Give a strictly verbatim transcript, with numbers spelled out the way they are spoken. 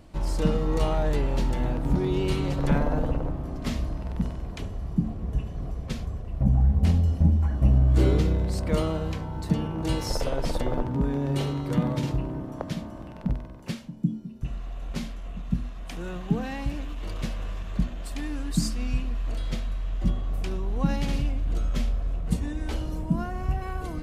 So I in every hand. Who's going to miss us when we're gone? The way to see, the way